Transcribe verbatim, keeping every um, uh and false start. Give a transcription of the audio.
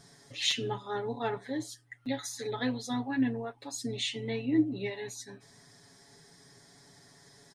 Ad kecmeɣ ɣer uɣerbaz, lliɣ selleɣ i uẓawan n waṭas n yicennayen gar-asen.